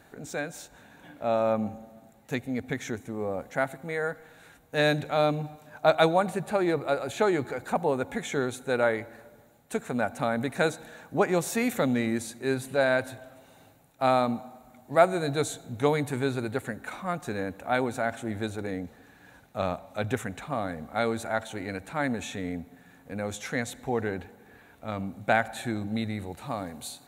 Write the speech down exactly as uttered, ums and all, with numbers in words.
certain sense, um, taking a picture through a traffic mirror. And um, I, I wanted to tell you, uh, show you a couple of the pictures that I took from that time, because what you'll see from these is that um, rather than just going to visit a different continent, I was actually visiting uh, a different time. I was actually in a time machine, and I was transported um, back to medieval times.